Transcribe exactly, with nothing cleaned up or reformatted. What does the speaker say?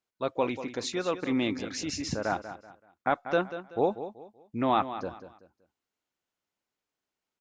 La qualificació del primer exercici serà apte o no apte.